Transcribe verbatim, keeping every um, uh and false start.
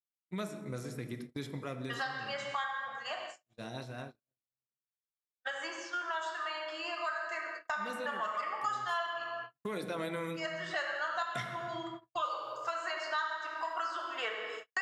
Mas, mas isto aqui tu podias comprar Eu bilhetes já tinhas pago o bilhete, já, já. mas isso nós também aqui agora temos, está Mas muito na eu- moda. Eu não gosto nada de Pois, também não. bilhete do género, não dá para tu fazeres nada, tipo, compras o bilhete.